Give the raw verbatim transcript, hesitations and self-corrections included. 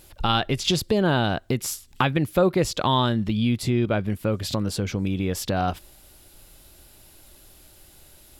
Uh, it's just been a, it's, I've been focused on the YouTube. I've been focused on the social media stuff.